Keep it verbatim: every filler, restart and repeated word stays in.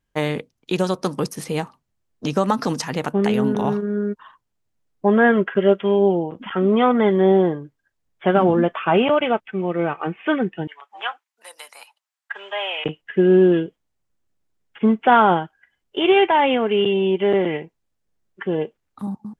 잘 이뤄졌던 거 있으세요? 이거만큼은 잘해봤다, 이런 거. 저는, 저는 그래도 작년에는 제가 음. 원래 다이어리 같은 거를 안 쓰는 편이거든요. 네네네. 근데 그, 진짜 일일 다이어리를 그, 어.